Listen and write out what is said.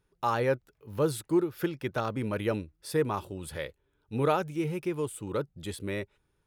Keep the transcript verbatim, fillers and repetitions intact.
آیت وَاذْکُرْ فِی الکتٰبِ مَرْیَم سے ماخوذ ہے، مراد یہ ہے کہ وہ سورت جس میں